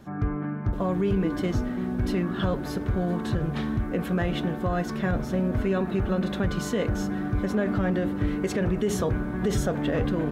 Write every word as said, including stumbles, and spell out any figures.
Our remit is to help support and information, advice, counselling for young people under twenty-six. There's no kind of, it's going to be this, this subject or